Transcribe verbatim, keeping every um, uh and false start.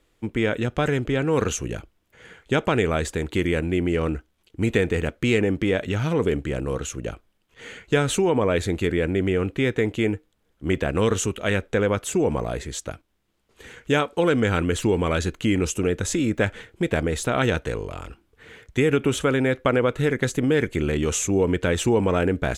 ja parempia norsuja. Japanilaisten kirjan nimi on Miten tehdä pienempiä ja halvempia norsuja. Ja suomalaisen kirjan nimi on tietenkin Mitä norsut ajattelevat suomalaisista. Ja olemmehan me suomalaiset kiinnostuneita siitä, mitä meistä ajatellaan. Tiedotusvälineet panevat herkästi merkille, jos Suomi tai suomalainen pääsee